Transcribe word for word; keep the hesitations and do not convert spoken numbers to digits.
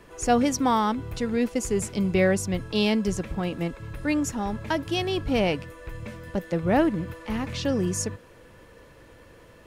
So his mom, to Rufus's embarrassment and disappointment, brings home a guinea pig. But the rodent actually surprised